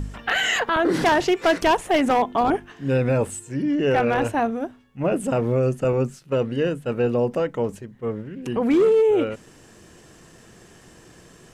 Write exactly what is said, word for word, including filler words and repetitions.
Handicachée podcast saison un. Mais merci. Comment euh, ça va? Moi, ça va, ça va super bien. Ça fait longtemps qu'on ne s'est pas vu. Oui! Euh,